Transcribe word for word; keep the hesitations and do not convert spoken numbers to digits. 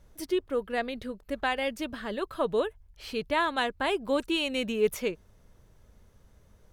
PhD প্রোগ্রামে ঢুকতে পারার যে ভালো খবর, সেটা আমার পায়ে গতি এনে দিয়েছে।